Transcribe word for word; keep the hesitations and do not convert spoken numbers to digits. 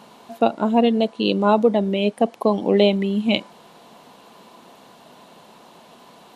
އަހަރެންނަކީ މާބޮޑަށް މޭކަޕްކޮށް އުޅޭ މީހެއް